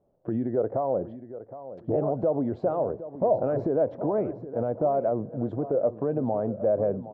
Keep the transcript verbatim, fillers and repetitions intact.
for you to go to college, and we'll double your salary. Oh. And I said, that's great. And I thought, I was with a, a friend of mine that had